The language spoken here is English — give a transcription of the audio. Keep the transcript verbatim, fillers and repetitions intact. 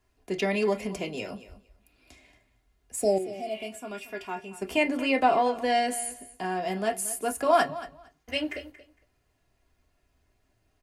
The journey will continue. So, Hannah, thanks so much for talking so candidly about all of this, uh, and let's let's go on. I think